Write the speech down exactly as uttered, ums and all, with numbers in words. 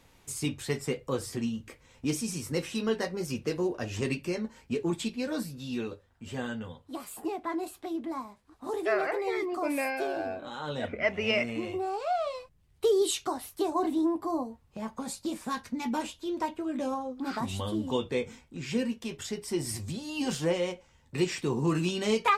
Jsi přece oslík. Jestli jsi nevšiml, tak mezi tebou a Žerikem je určitý rozdíl, že ano? Jasně, pane Spejble. Horvínek kosti. Ale ne. Ne, ty jíš kosti, Horvínku. Já kosti fakt nebaštím, taťuldo. Nebaštím. Mankote, Žerik je přece zvíře, kdežto Horvínek...